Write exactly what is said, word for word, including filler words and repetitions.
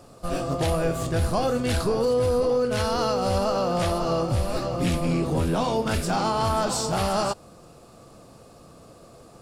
با افتخار میخونم بیبی غلامت هستم.